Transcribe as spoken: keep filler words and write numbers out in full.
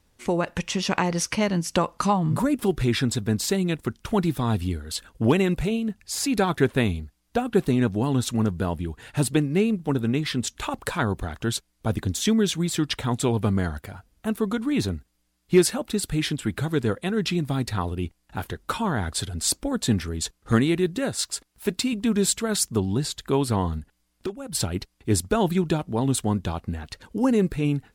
Info at patricia itis kedens dot com. Grateful patients have been saying it for twenty-five years. When in pain, see Doctor Thane. Doctor Thane of Wellness One of Bellevue has been named one of the nation's top chiropractors by the Consumers Research Council of America, and for good reason. He has helped his patients recover their energy and vitality after car accidents, sports injuries, herniated discs, fatigue due to stress, the list goes on. The website is bellevue dot wellness one dot net. When in pain,